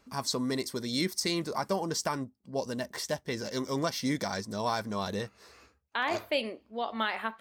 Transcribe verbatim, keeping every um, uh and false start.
have some minutes with the youth team? I don't understand what the next step is, unless you guys know. I have no idea. I think what might happen